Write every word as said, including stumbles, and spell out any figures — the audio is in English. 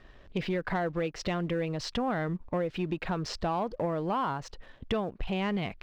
If your car breaks down during a storm, or if you become stalled or lost, don't panic.